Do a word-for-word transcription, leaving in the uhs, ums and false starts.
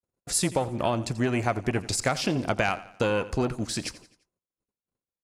Sue Bolton on to really have a bit of discussion about the political situation